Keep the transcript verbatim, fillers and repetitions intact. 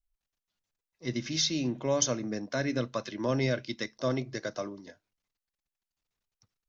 Edifici inclòs a l'Inventari del Patrimoni Arquitectònic de Catalunya.